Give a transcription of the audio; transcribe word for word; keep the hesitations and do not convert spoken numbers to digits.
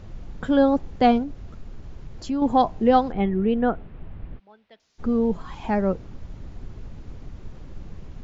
Cleotang, Chew Hock Leong and Renard Montague Harrod.